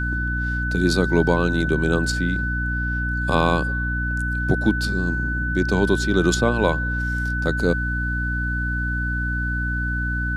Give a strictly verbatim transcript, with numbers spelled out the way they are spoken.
tedy za globální dominancí. A pokud by tohoto cíle dosáhla, tak